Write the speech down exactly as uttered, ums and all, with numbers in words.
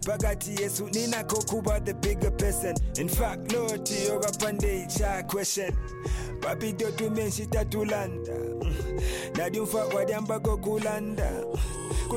Bagati Yesu nina kokuba the bigger person. In fact, Lord, you're up on the cha question. Babi do to men shita tulanda. Nadiumfa wadiamba go kulanda.